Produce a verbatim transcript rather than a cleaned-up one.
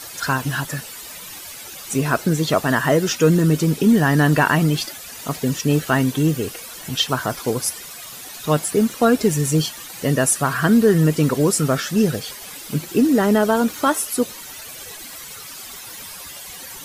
tragen hatte. Sie hatten sich auf eine halbe Stunde mit den Inlinern geeinigt, auf dem schneefreien Gehweg, ein schwacher Trost. Trotzdem freute sie sich, denn das Verhandeln mit den Großen war schwierig und Inliner waren fast so